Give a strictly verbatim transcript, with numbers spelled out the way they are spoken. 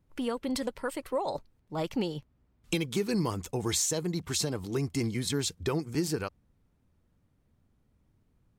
be open to the perfect role, like me. In a given month, over seventy percent of LinkedIn users don't visit a...